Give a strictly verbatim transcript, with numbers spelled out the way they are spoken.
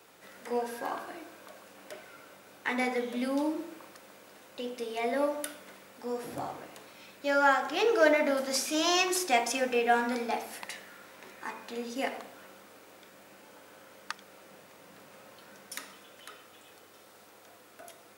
go forward. Under the blue, take the yellow, go forward. You are again going to do the same steps you did on the left until here.